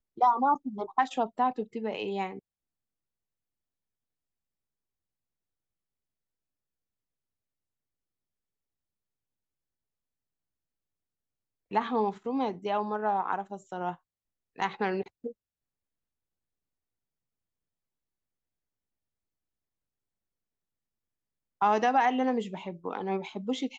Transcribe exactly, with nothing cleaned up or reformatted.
لا انا اقصد الحشوة بتاعته بتبقى ايه يعني؟ لحمة مفرومة؟ دي اول مرة اعرفها الصراحة. لا احنا بنحكي. اه ده بقى اللي انا مش بحبه، انا ما بحبوش